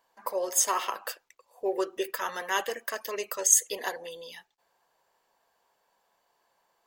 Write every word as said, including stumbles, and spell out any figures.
called Sahak, who would become another Catholicos in Armenia.